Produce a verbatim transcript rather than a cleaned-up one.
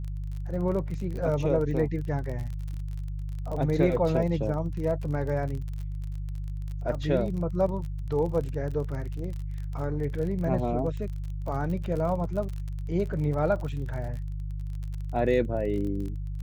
अरे वो लोग किसी अ, अच्छा मतलब अच्छा रिलेटिव के यहाँ गए हैं. अब मेरी अच्छा एक अच्छा ऑनलाइन अच्छा एग्जाम थी यार, तो मैं गया नहीं. अभी अच्छा। मतलब दो बज गए दोपहर के, और लिटरली हाँ मैंने हाँ। सुबह से पानी के अलावा मतलब एक निवाला कुछ नहीं खाया है. अरे भाई